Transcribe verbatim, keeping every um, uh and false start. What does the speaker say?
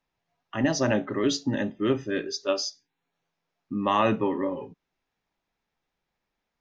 Einer seiner größten Entwürfe ist das "Marlborough".